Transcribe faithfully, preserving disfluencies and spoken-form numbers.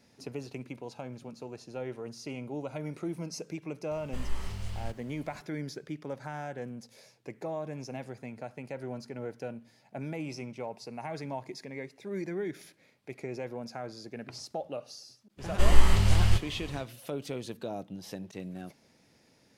So visiting people's homes once all this is over and seeing all the home improvements that people have done and uh, the new bathrooms that people have had and the gardens and everything, I think everyone's going to have done amazing jobs, and the housing market's going to go through the roof because everyone's houses are going to be spotless. Is that right? Perhaps we should have photos of gardens sent in now.